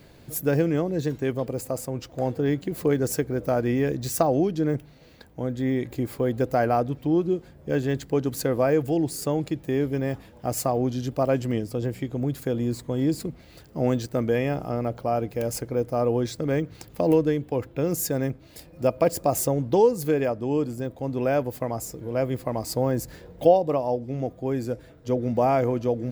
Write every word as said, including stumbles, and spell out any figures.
Antes da reunião, né, a gente teve uma prestação de conta aí que foi da Secretaria de Saúde, né, onde que foi detalhado tudo e a gente pôde observar a evolução que teve, né, a saúde de Pará de Minas. Então a gente fica muito feliz com isso, onde também a Ana Clara, que é a secretária hoje também, falou da importância, né, da participação dos vereadores, né, quando leva, formação, leva informações, cobra alguma coisa de algum bairro ou de algum